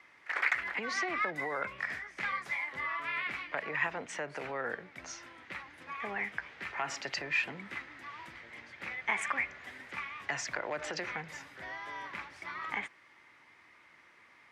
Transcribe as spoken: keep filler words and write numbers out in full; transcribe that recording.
You say the work, but you haven't said the words. The work. Prostitution. Escort. Escort. What's the difference?